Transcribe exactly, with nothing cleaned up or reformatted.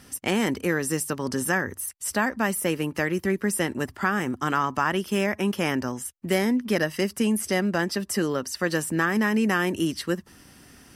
and irresistible desserts. Start by saving thirty-three percent with Prime on all body care and candles. Then get a fifteen-stem bunch of tulips for just nine ninety-nine each with